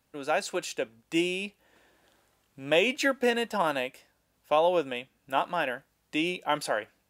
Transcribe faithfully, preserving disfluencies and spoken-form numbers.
was I switched to D, major pentatonic, follow with me, not minor, D, I'm sorry,